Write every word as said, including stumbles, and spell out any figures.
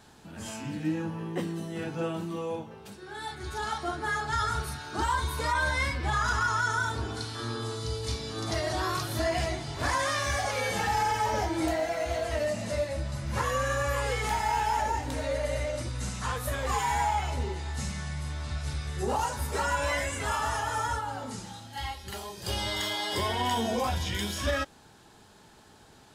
I see them you don't know. At the top of my lungs, what's going on? And I say, hey, yeah, yeah, hey, yeah, yeah. I say, hey, what's going on? Oh, what you said.